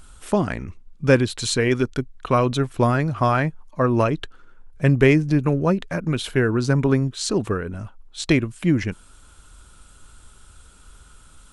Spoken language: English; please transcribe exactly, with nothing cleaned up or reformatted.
fine. That is to say that the clouds are flying high, are light, and bathed in a white atmosphere resembling silver in a state of fusion.